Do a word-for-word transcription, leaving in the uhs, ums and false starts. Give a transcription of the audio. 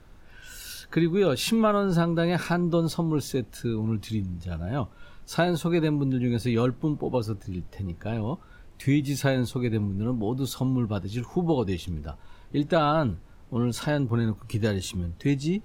그리고요, 십만 원 상당의 한돈 선물 세트 오늘 드리잖아요. 사연 소개된 분들 중에서 십 분 뽑아서 드릴 테니까요. 돼지 사연 소개된 분들은 모두 선물 받으실 후보가 되십니다. 일단 오늘 사연 보내놓고 기다리시면 돼지